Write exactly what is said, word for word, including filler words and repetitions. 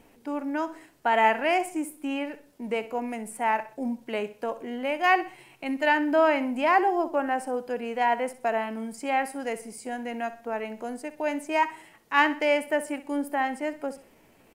turno para resistir de comenzar un pleito legal, entrando en diálogo con las autoridades para anunciar su decisión de no actuar en consecuencia. Ante estas circunstancias, pues